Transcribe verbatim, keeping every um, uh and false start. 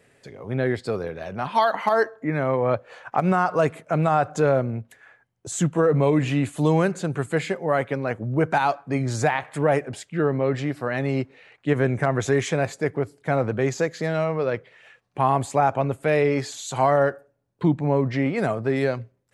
to go. We know you're still there, Dad. Now, heart, heart, you know, uh, I'm not like, I'm not um, super emoji fluent and proficient where I can like whip out the exact right obscure emoji for any given conversation. I stick with kind of the basics, you know, like palm slap on the face, heart, poop emoji, you know, the uh,